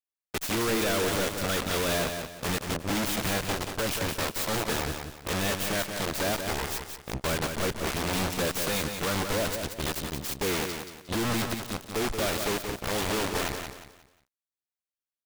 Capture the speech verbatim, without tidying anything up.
You're eight hours up tonight in the lab, and if the brief has expressions of something, and that chap comes afterwards, and by the piper he means that same friend best if he isn't in stage, you need to keep both eyes open all your way.